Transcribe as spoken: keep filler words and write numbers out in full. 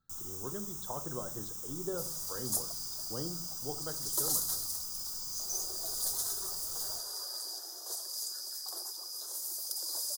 We're going to be talking about his A D A framework. Wayne, welcome back to the show, my friend.